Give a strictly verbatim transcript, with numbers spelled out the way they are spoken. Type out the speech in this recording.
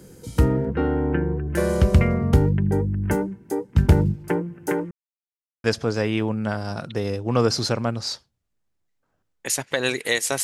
Después de ahí una de uno de sus hermanos. Esas, pel- esas